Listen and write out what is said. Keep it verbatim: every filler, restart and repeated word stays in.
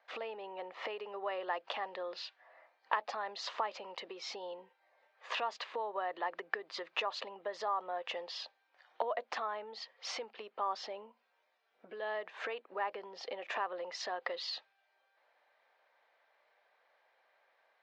flaming and fading away like candles, at times fighting to be seen, thrust forward like the goods of jostling bazaar merchants, or at times simply passing, blurred freight wagons in a traveling circus.